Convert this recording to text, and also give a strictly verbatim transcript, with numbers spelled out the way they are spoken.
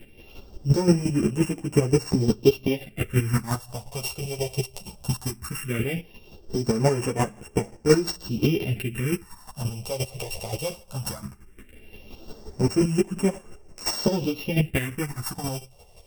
이런 뮤직비디오 리스트를 este hasta costruire tutte il modo da questi e anche qui aumentare sulla strada andiamo. E quindi questo sono decine per esempio